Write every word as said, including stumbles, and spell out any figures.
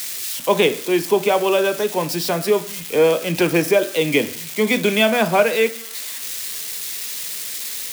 okay okay, तो इसको क्या बोला जाता है, कंसिस्टेंसी ऑफ इंटरफेसियल एंगल, क्योंकि दुनिया में हर एक